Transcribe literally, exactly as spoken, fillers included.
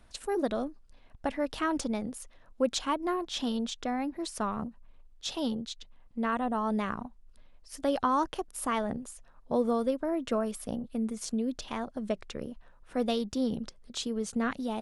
for a little, but her countenance, which had not changed during her song, changed not at all now. So they all kept silence, although they were rejoicing in this new tale of victory, for they deemed that she was not yet